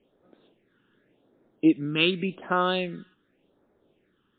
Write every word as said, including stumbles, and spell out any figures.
it may be time